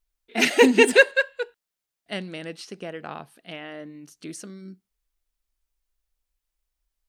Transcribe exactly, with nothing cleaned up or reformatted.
and, and managed to get it off and do some